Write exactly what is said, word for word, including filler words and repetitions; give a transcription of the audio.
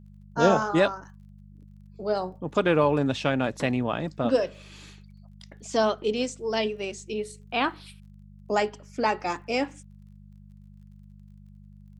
Yeah. Uh, yep. Well, we'll put it all in the show notes anyway. But good. So it is like this: is F like flaca, F